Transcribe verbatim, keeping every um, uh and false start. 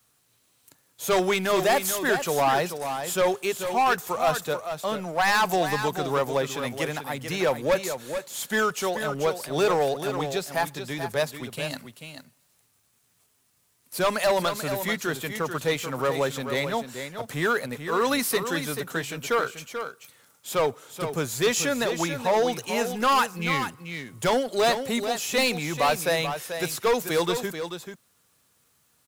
So we know so that's we know spiritualized, spiritualized, so it's so hard it's for hard us to for us unravel the book of the Revelation and get an idea of what's spiritual and what's literal, and we just have to do the best we can. Some elements of the futurist interpretation of Revelation and Daniel appear in the early centuries of the Christian church. So, so the position the position that we hold, that we hold is, not, is new. not new. Don't let Don't people let shame people you by saying, by saying that Scofield is who... Is who